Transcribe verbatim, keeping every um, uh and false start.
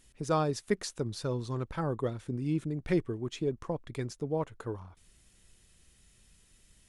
His eyes fixed themselves on a paragraph in the evening paper which he had propped against the water carafe.